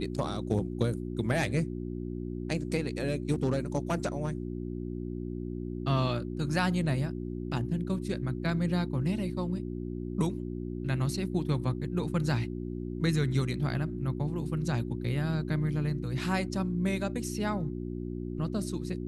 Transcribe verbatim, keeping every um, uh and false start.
điện thoại của, của, của máy ảnh ấy. Anh cái yếu tố đấy nó có quan trọng không anh? Ờ, thực ra như này á, bản thân câu chuyện mà camera có nét hay không ấy, đúng là nó sẽ phụ thuộc vào cái độ phân giải. Bây giờ nhiều điện thoại lắm, nó có độ phân giải của cái camera lên tới hai trăm megapixel. Nó thật sự sẽ